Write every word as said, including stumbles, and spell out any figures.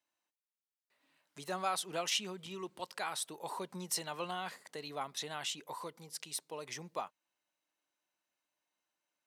Vítám vás u dalšího dílu podcastu Ochotníci na vlnách, který vám přináší ochotnický spolek Žumpa.